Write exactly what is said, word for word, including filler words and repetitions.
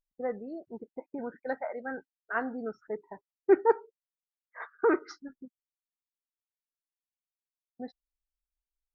المشكلة دي أنتِ بتحكي مشكلة تقريبًا عندي نسختها. مش مش